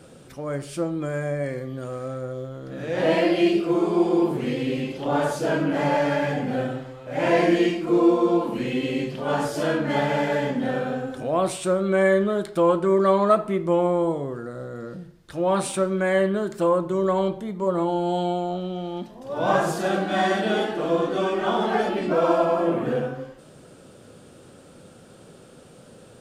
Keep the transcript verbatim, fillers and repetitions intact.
Trois semaines. Elle y couvrit trois semaines. Elle y couvrit trois semaines. Trois semaines, todoulant la pibole. Trois semaines, todoulant pibolant. Trois semaines, todoulant la pibole.